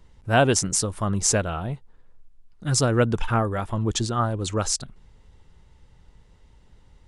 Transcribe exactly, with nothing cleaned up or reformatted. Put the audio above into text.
"That isn't so funny," said I, as I read the paragraph on which his eye was resting.